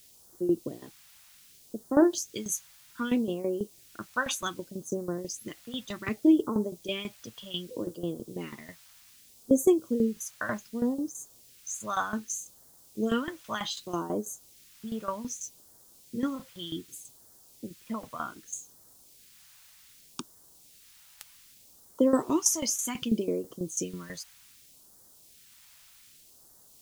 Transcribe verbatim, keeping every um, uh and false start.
food web. The first is primary or first level consumers that feed directly on the dead, decaying organic matter. This includes earthworms, slugs, blue and flesh flies, beetles, millipedes, and pill bugs. There are also secondary consumers